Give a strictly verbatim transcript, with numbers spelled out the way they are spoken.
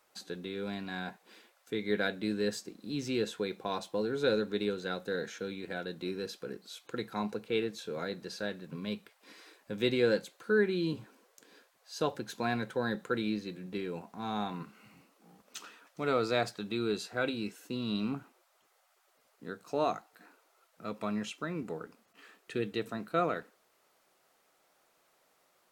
to do, and uh, figured I'd do this the easiest way possible. There's other videos out there that show you how to do this, but it's pretty complicated, so I decided to make a video that's pretty self-explanatory and pretty easy to do. Um, what I was asked to do is, how do you theme your clock up on your springboard to a different color?